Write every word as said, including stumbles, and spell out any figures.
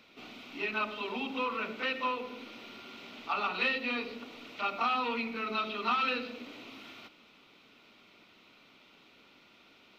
y en absoluto respeto a las leyes, tratados internacionales